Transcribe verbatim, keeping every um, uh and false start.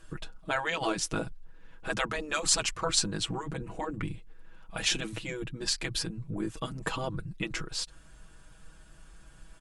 I realized that, had there been no such person as Reuben Hornby, I should have viewed Miss Gibson with uncommon interest.